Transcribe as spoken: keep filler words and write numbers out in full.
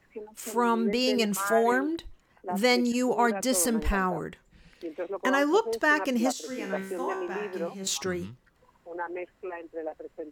from being informed, then you are disempowered. And I looked back in history and I thought back in history.